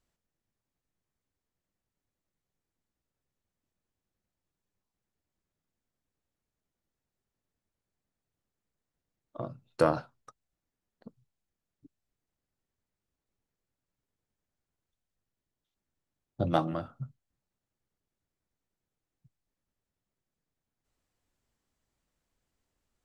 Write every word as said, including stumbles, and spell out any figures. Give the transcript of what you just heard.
啊，对啊，很忙吗？